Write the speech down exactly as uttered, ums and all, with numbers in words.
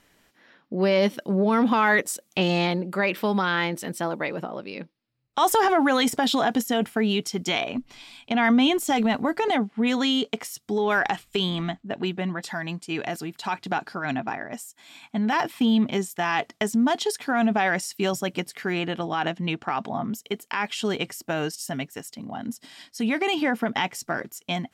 with warm hearts and grateful minds and celebrate with all of you. Also have a really special episode for you today. In our main segment, we're going to really explore a theme that we've been returning to as we've talked about coronavirus. And that theme is that as much as coronavirus feels like it's created a lot of new problems, it's actually exposed some existing ones. So you're going to hear from experts in